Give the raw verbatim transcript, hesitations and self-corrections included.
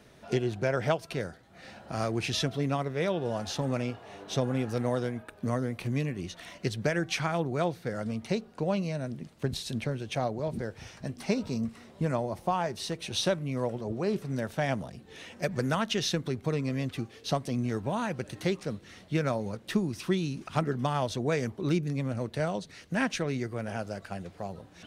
It is better health care, uh, which is simply not available on so many, so many of the northern northern communities. It's better child welfare. I mean, take going in, and, for instance, in terms of child welfare, and taking, you know, a five, six, or seven-year-old away from their family, but not just simply putting them into something nearby, but to take them, you know, two, three hundred miles away and leaving them in hotels. Naturally, you're going to have that kind of problem.